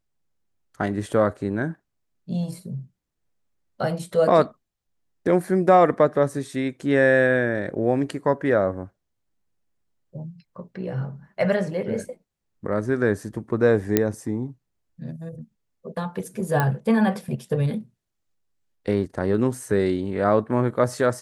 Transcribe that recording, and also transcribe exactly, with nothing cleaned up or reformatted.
Ainda estou aqui, né? Isso. Ainda estou Ó, aqui. tem um filme da hora pra tu assistir que é O Homem que Copiava. Como que copiava? É brasileiro É. esse? Brasileiro, se tu puder ver assim. Uhum. Vou dar uma pesquisada. Tem na Netflix também, né? Eita, eu não sei. A última vez que eu assisti,